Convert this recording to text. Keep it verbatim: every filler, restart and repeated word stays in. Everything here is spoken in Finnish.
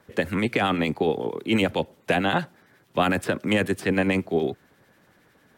että mikä on niin kuin in ja pop tänään, vaan että sä mietit sinne niin kuin